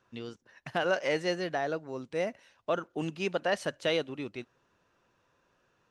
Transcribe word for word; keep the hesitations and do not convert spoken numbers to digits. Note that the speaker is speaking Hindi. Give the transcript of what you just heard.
न्यूज मतलब ऐसे ऐसे डायलॉग बोलते हैं, और उनकी पता है सच्चाई अधूरी होती है।